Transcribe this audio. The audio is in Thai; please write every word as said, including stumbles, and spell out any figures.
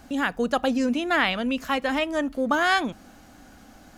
นี่หากูจะไปยืมที่ไหนมันมีใครจะให้เงินกูบ้าง